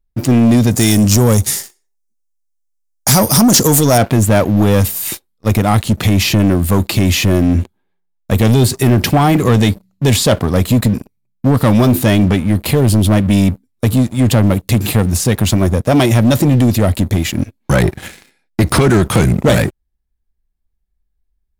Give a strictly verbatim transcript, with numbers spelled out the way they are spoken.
something new that they enjoy. How how much overlap is that with like an occupation or vocation? Like, are those intertwined, or are they they're separate? Like, you can work on one thing, but your charisms might be like you you're talking about taking care of the sick or something like that. That might have nothing to do with your occupation, right? It could or it couldn't, right? right?